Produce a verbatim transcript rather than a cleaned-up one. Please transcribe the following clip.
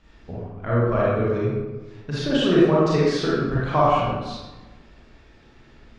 I replied quickly, "especially if one takes certain precautions."